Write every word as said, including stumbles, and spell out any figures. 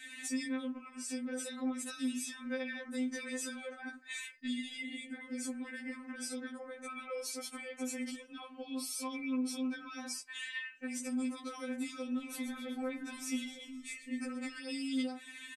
Decidido por siempre hacer como esta división de, de intereses, ¿verdad? Y creo que es un buen ejemplo esto que comentan los, los proyectos en que no son, son temas este, muy controvertidos, ¿no? Al final de cuentas, y, y creo que ahí